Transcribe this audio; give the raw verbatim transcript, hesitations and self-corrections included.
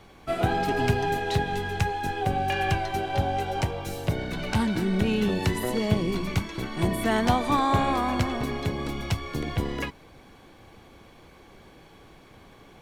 to eat. Underneath the sail and Saint Laurent.